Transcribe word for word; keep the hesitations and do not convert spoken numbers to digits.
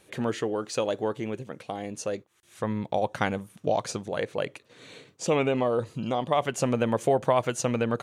commercial work. So like working with different clients, like from all kind of walks of life. Like some of them are nonprofit, some of them are for profit, some of them are